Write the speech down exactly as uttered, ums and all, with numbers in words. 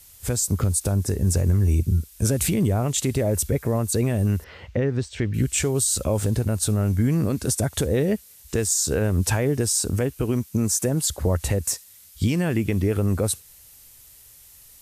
festen Konstante in seinem Leben. Seit vielen Jahren steht er als Background-Sänger in Elvis-Tribute-Shows auf internationalen Bühnen und ist aktuell des, äh, Teil des weltberühmten Stamps Quartet, jener legendären Gospel